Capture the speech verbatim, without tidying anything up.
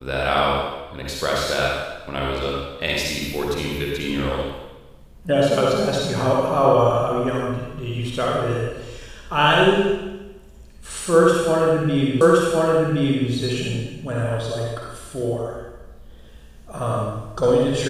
that out and express that when I was a angsty fourteen, fifteen year old. That's what I was asking, how, how, uh, how young did you start with it? I first wanted to be first wanted to be a musician when I was like four. Um, going to church